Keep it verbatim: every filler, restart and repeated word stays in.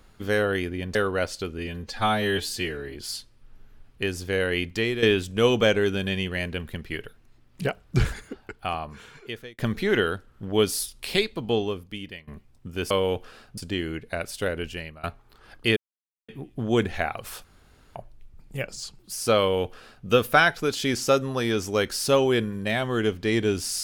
very, the entire rest of the entire series is very, Data is no better than any random computer. Yeah. um, if a computer was capable of beating this oh, dude at Stratagema, it would have. Yes. So the fact that she suddenly is like so enamored of Data's